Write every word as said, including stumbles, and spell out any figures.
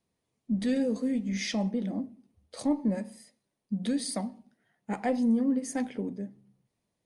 deux rue du Champ Belland, trente-neuf, deux cents à Avignon-lès-Saint-Claude